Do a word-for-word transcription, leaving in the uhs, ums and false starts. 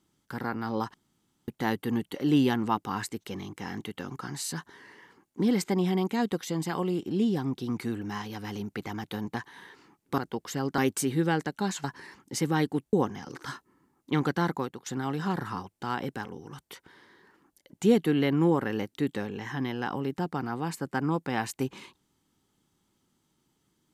rannalla täytynyt liian vapaasti kenenkään tytön kanssa. Mielestäni hänen käytöksensä oli liiankin kylmää ja välinpitämätöntä. Patukselta itse hyvältä kasva se vaikutti tuonelta, jonka tarkoituksena oli harhauttaa epäluulot. Tietylle nuorelle tytölle hänellä oli tapana vastata nopeasti